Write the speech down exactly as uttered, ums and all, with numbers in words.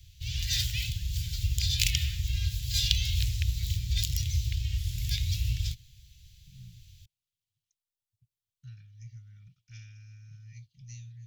A ver, déjame ver. Ah, equilibrio.